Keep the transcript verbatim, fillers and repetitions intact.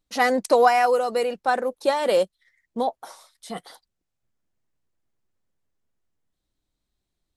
cento euro per il parrucchiere, mo, cioè,